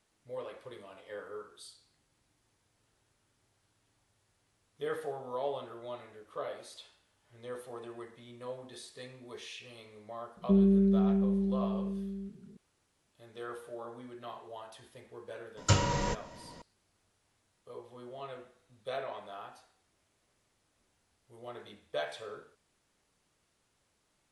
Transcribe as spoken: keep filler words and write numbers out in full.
more like putting on errors. Therefore, we're all under one under Christ, and therefore there would be no distinguishing mark other than that of love, and therefore we would not want to think we're better than somebody else. But if we want to bet on that, we want to be better,